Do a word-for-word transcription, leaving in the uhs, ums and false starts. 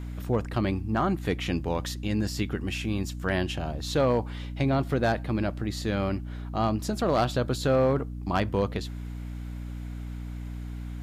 forthcoming nonfiction books in the Secret Machines franchise. So hang on for that, coming up pretty soon. Um, since our last episode, my book has